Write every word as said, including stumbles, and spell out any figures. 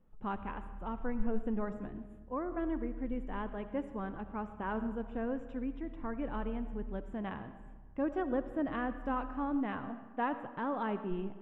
podcasts offering host endorsements, or run a reproduced ad like this one across thousands of shows to reach your target audience with Libsyn Ads. Go to libsyn ads dot com now. That's L I B